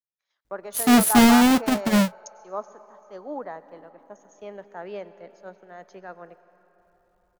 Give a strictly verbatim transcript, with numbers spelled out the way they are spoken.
Porque yo digo, capaz que si vos estás segura que lo que estás haciendo está bien, te, sos una chica conectada,